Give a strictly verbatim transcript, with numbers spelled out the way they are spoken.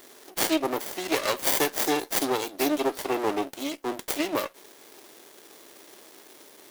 Ich gebe noch viele Aufsätze zur Dendrochronologie und Klima.